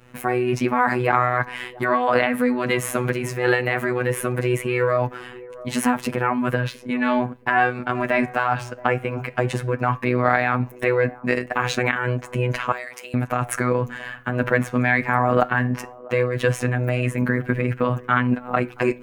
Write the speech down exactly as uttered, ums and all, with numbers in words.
afraid you are who you are. You're all, everyone is somebody's villain, everyone is somebody's hero. You just have to get on with it, you know. Um, and without that, I think I just would not be where I am. They were the Aisling and the entire team at that school, and the principal Mary Carroll, and they were just an amazing group of people. And I, I